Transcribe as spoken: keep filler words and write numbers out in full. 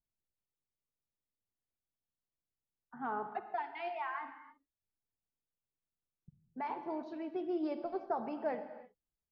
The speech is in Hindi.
हाँ पर तने यार, मैं सोच रही थी कि ये तो सभी करते